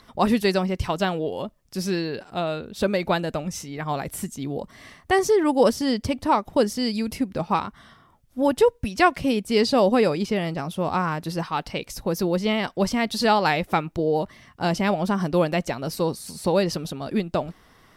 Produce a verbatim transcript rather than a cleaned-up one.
我要去追踪一些挑战我就是呃审美观的东西，然后来刺激我。但是如果是 TikTok 或者是 YouTube 的话，我就比较可以接受会有一些人讲说啊，就是 hot takes， 或者是我现在我现在就是要来反驳呃现在网络上很多人在讲的所所谓的什么什么运动。